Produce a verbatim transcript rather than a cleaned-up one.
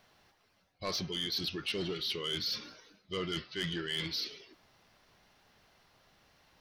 Possible uses were children's toys, votive figurines,